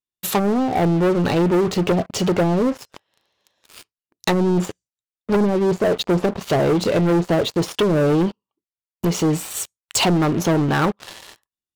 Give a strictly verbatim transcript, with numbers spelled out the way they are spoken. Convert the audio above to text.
fire and wasn't able to get to the girls. And when I researched this episode and researched the story, this is ten months on now,